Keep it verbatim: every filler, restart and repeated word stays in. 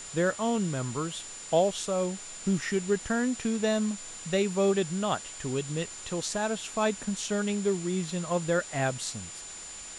their own members, also, who should return to them, they voted not to admit till satisfied concerning the reason of their absence.